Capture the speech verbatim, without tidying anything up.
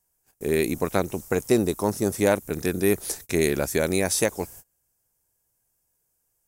eh, y por tanto pretende concienciar, pretende que la ciudadanía sea consciente